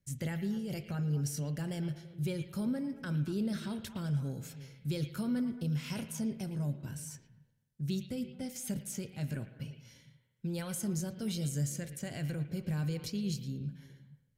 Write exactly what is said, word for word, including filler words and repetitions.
Zdraví reklamním sloganem Willkommen am Wiener Hauptbahnhof, Willkommen im Herzen Europas. Vítejte v srdci Evropy. Měla jsem za to, že ze srdce Evropy právě přijíždím.